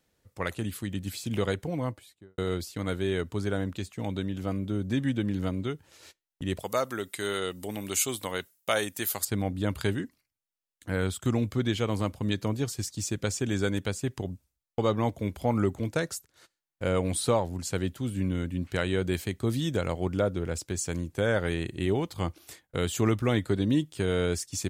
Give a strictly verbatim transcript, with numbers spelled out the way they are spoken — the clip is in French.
pour laquelle il faut, il est difficile de répondre, hein, puisque euh, si on avait posé la même question en deux mille vingt-deux, début deux mille vingt-deux, il est probable que bon nombre de choses n'auraient pas été forcément bien prévues. Euh, ce que l'on peut déjà dans un premier temps dire, c'est ce qui s'est passé les années passées pour probablement comprendre le contexte. Euh, on sort, vous le savez tous, d'une, d'une période effet Covid, alors au-delà de l'aspect sanitaire et, et autres. Euh, sur le plan économique, euh, ce qui s'est